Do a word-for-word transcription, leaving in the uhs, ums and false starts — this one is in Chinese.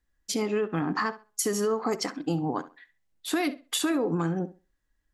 一些日本人他其实都会讲英文，所以所以我们